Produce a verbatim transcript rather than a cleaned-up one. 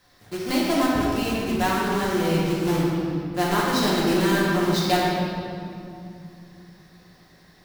לפני כמה פרקים דיברנו על גיוון, ואמרתי שהמדינה לא משקיעה